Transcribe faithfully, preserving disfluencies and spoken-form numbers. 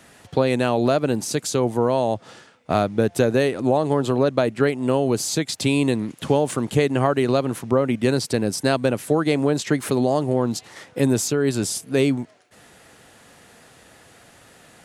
playing now eleven and six overall. Uh, but uh, they Longhorns are led by Drayton Knoll with sixteen and twelve from Caden Hardy, eleven for Brody Denniston. It's now been a four-game win streak for the Longhorns in the series as they